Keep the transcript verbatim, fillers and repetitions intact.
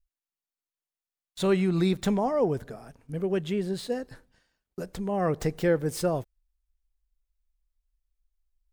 So you leave tomorrow with God. Remember what Jesus said? Let tomorrow take care of itself.